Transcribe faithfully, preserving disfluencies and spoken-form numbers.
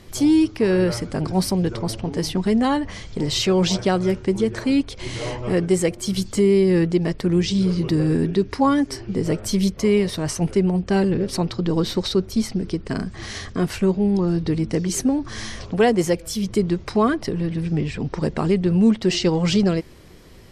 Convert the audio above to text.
C'est un grand centre de transplantation rénale, il y a la chirurgie cardiaque pédiatrique, euh, des activités d'hématologie de, de pointe, des activités sur la santé mentale, le centre de ressources autisme qui est un, un fleuron de l'établissement. Donc voilà, des activités de pointe, le, le, mais on pourrait parler de moult chirurgie dans les...